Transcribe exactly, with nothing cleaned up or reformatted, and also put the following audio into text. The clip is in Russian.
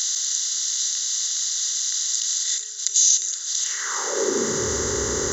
фильм пещера